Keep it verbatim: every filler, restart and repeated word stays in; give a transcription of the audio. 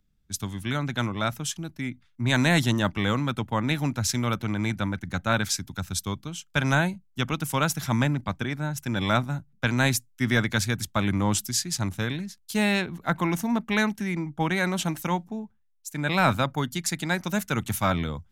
στο βιβλίο, αν δεν κάνω λάθος, είναι ότι μια νέα γενιά πλέον, με το που ανοίγουν τα σύνορα του ενενήντα με την κατάρρευση του καθεστώτος, περνάει για πρώτη φορά στη χαμένη πατρίδα, στην Ελλάδα, περνάει στη διαδικασία της παλινόστησης, αν θέλεις, και ακολουθούμε πλέον την πορεία ενός ανθρώπου στην Ελλάδα, που εκεί ξεκινάει το δεύτερο κεφάλαιο